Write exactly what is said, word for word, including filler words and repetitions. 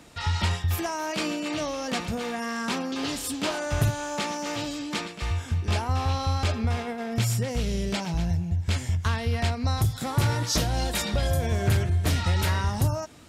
Flying all up around this world, Lord of mercy, Lord, I am a conscious bird, and I hope